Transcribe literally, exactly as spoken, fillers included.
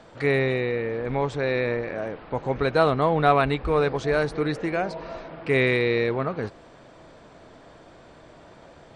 Que hemos eh, pues completado, ¿no?, un abanico de posibilidades turísticas que, bueno, que